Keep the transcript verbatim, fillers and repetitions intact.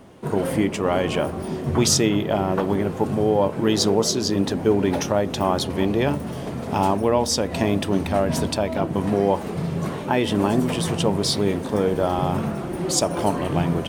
Called Future Asia. We see uh, that we're going to put more resources into building trade ties with India. Uh, we're also keen to encourage the take-up of more Asian languages, which obviously include uh, subcontinent languages.